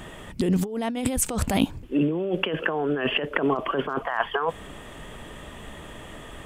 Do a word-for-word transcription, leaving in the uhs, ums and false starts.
De nouveau, la mairesse Fortin. Nous, qu'est-ce qu'on a fait comme représentation?